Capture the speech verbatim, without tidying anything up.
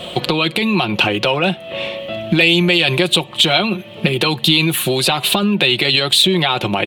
讀到嘅經文提到咧，利未人嘅族長嚟到見負責分地嘅約書亞同埋